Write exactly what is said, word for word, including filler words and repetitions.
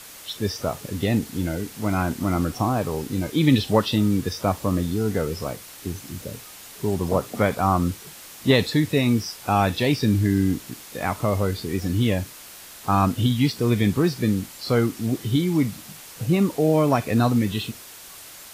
this stuff again, you know, when I when I'm retired, or you know, even just watching the stuff from a year ago is like is, is like cool to watch. But um, yeah, two things. Uh, Jason, who our co-host isn't here, um, he used to live in Brisbane, so he would him or like another magician